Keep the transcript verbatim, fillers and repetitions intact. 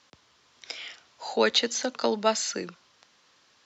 хочется колбасы